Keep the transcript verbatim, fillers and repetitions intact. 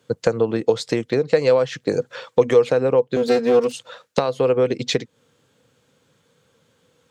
dolayı o site yüklenirken yavaş yüklenir. O görselleri optimize ediyoruz. Daha sonra böyle içerik